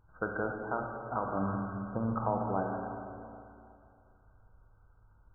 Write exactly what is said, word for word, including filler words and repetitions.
for Ghost House album Thing Called Life.